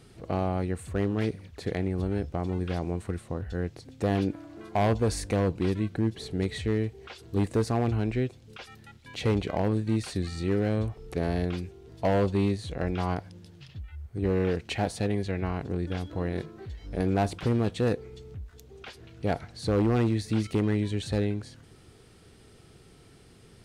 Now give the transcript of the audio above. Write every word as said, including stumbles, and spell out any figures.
uh, your frame rate to any limit, but I'm gonna leave it at one forty-four hertz. Then all the scalability groups, make sure leave this on one hundred, change all of these to zero. Then all of these are not, your chat settings are not really that important, and that's pretty much it. Yeah, so you want to use these gamer user settings.